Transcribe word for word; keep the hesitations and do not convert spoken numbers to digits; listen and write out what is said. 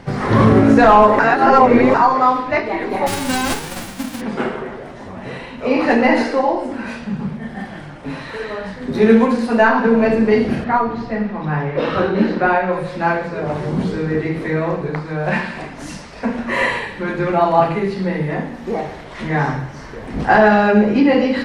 Zo, we hebben jullie allemaal een plekje gevonden. Ingenesteld. Jullie moeten het vandaag doen met een beetje een koude stem van mij. Of een liesbui of snuiten of hoesten, weet ik veel. Dus uh, we doen allemaal een keertje mee, hè? Ja. Um, ieder die